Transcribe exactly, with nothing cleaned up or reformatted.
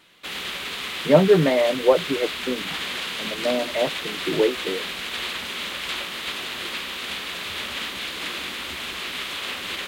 younger man what he had seen, and the man asked him to wait there.